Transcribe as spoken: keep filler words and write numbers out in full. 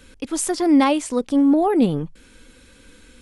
It was such a nice-looking morning.